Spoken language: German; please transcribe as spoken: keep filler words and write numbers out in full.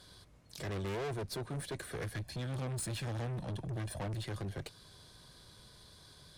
Galileo wird zukünftig für effektiveren, sichereren und umweltfreundlicheren Verkehr